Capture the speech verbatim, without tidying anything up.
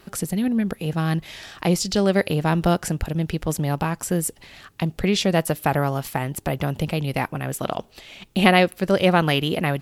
Does anyone remember Avon? I used to deliver Avon books and put them in people's mailboxes. I'm pretty sure that's a federal offense, but I don't think I knew that when I was little. And I, for the Avon lady, and I would